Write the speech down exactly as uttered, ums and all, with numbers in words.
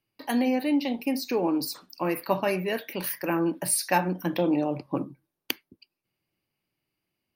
Aneurin Jenkins-Jones oedd cyhoeddi'r cylchgrawn ysgafn a doniol hwn.